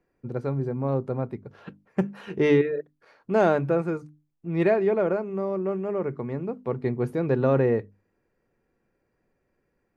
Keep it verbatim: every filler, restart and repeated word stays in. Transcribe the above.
contra zombies en modo automático. Y no, entonces, mira, yo la verdad no, no, no lo recomiendo porque en cuestión de lore